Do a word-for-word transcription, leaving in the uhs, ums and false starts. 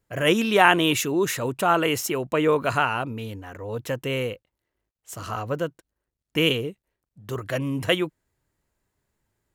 रैल्यानेषु शौचालयस्य उपयोगः मे न रोचते, सः अवदत्, ते दुर्गन्धयुक्ताः।